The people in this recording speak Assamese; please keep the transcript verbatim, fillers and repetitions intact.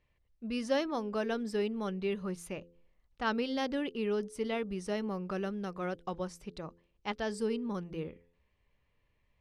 বিজয়মঙ্গলম জৈন মন্দিৰ হৈছে তামিলনাডুৰ ইৰোড জিলাৰ বিজয়মঙ্গলম নগৰত অৱস্থিত এটা জৈন মন্দিৰ।